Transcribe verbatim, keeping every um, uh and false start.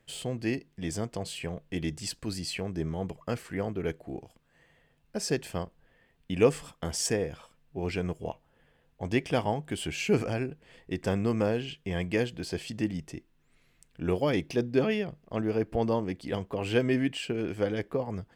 sonder les intentions et les dispositions des membres influents de la cour. À cette fin, il offre un cerf au jeune roi, en déclarant que ce cheval est un hommage et un gage de sa fidélité. Le roi éclate de rire en lui répondant mais qu'il n'a encore jamais vu de cheval à cornes.